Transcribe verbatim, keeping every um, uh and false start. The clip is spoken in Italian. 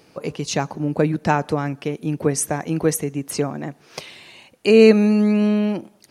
e che ci ha comunque aiutato anche in questa, in questa edizione. E,